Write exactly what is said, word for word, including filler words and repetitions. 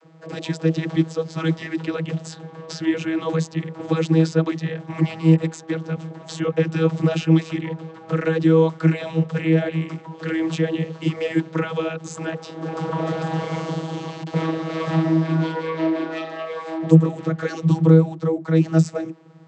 На частоте пятьсот сорок девять килогерц. Свежие новости, важные события, мнения экспертов. Все это в нашем эфире. Радио Крым Реалии. Крымчане имеют право знать. Доброе утро, Крым, доброе утро, Украина, с вами